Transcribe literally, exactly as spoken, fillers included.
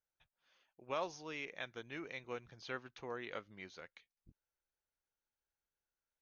Wellesley and the New England Conservatory of Music.